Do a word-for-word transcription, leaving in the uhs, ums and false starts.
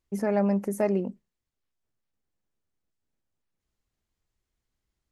y solamente salí.